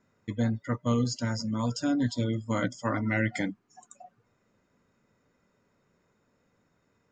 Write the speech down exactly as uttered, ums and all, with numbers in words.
been proposed as an alternative word for American.